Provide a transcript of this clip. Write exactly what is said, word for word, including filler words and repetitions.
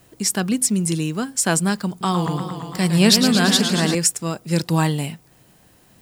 Из таблицы Менделеева со знаком Аурум. Конечно, наше королевство виртуальное.